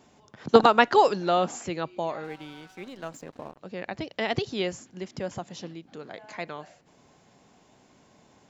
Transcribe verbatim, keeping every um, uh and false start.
No, but Michael loves Singapore already. He really loves Singapore. Okay, I think I think he has lived here sufficiently to like kind of